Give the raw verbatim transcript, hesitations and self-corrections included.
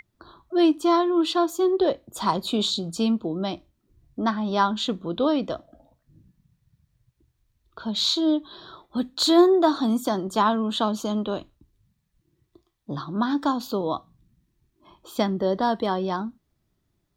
为加入少先队才去拾金不昧，那样是不对的。可是我真的很想加入少先队。狼妈告诉我，想得到表扬，